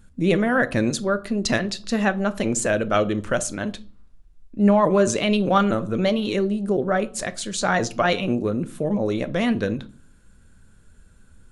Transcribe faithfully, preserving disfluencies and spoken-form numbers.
The Americans were content to have nothing said about impressment, nor was any one of the many illegal rights exercised by England formally abandoned.